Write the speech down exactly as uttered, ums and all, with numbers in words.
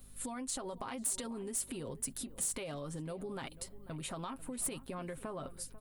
Florence shall abide still in this field to keep the stale as a noble knight, and we shall not forsake yonder fellows.